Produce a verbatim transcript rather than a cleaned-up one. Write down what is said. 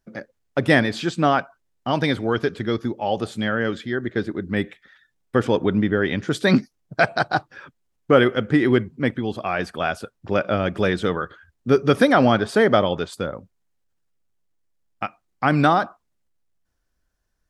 again, it's just not, I don't think it's worth it to go through all the scenarios here because it would make, first of all, it wouldn't be very interesting, but it, it would make people's eyes glass, gla, uh, glaze over. The, the thing I wanted to say about all this, though, I, I'm not,